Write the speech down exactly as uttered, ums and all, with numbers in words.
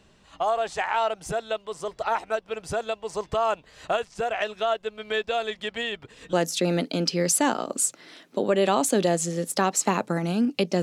ارى شعار مسلم بن سلطان احمد بن مسلم بن سلطان الزرع القادم من ميدان القبيب. Bloodstream into your cells. But what it also does is it stops fat burning. It does